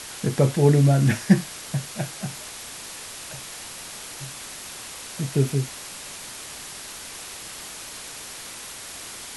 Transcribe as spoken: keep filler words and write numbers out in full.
mais pas pour le mal. Tout à fait.